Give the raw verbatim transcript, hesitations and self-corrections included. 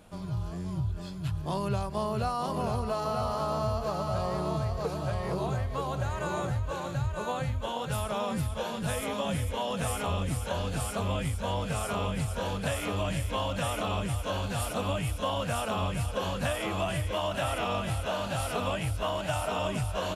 مولا مولا مولا وای مادرم وای مادرم هی وای مادرم وای مادرم هی وای مادرم وای مادرم هی وای مادرم وای مادرم